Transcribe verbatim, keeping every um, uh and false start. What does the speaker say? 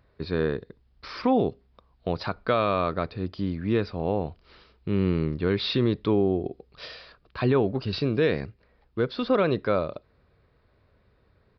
이제 프로 어, 작가가 되기 위해서 음, 열심히 또 달려오고 계신데 웹소설 하니까